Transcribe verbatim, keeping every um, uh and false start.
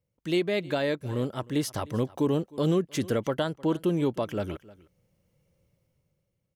Playback गायक म्हणून आपली स्थापणूक करून अनूज चित्रपटांत परतून येवपाक लागलो.